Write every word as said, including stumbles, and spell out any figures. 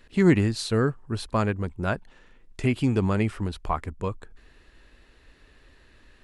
"Here it is, sir," responded McNutt, taking the money from his pocketbook.